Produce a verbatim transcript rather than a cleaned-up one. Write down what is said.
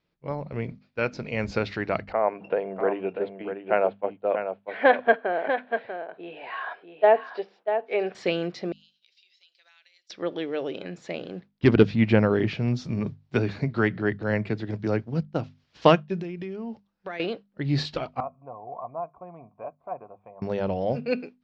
Well, I mean, that's an Ancestry dot com thing ready to just be kind of fucked up. Kind of fucked up. yeah, yeah, that's just that's insane to me. If you think about it, it's really, really insane. Give it a few generations, and the, the great great grandkids are going to be like, "What the fuck did they do?" Right? Are you st- uh, No, I'm not claiming that side of the family at all.